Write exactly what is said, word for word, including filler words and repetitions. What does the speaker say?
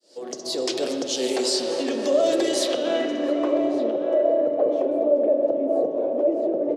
Улетел Перл Джейсон. Любовь без